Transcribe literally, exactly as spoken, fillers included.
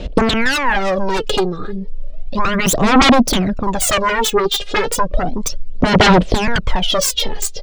When the morrow night came on, and it was already dark when the settlers reached Flotsam Point, where they had found the precious chest.